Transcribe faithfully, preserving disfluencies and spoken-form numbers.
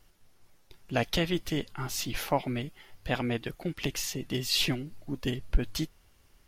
La cavité ainsi formée permet de complexer des ions ou des petites